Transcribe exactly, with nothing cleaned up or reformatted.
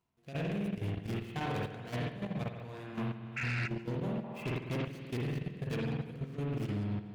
Gali steigti Šiaurės Amerikoje vartojamą žuvį šiek tiek skiriasi tarimu ir žodynų.